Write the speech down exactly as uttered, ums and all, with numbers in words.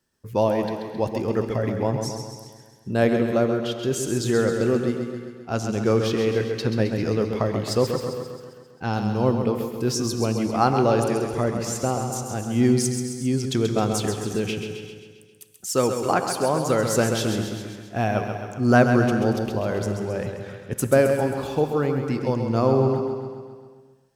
provide what the other party wants. Negative leverage, this is your ability as a negotiator to make the other party suffer. And normative, this is when you analyze the other party's stance and use, use it to advance your position. So black swans are essentially uh, leverage multipliers in a way. It's about uncovering the unknown